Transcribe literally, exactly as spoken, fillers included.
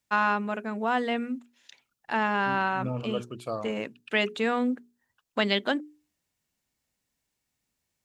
a Morgan Wallen, Mm, a no, no lo he escuchado. este, Brett Young. Bueno, él con